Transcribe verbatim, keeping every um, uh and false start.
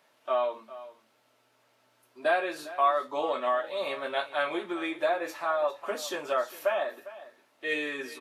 Um, that is our goal and our aim, and, and we believe that is how Christians are fed, is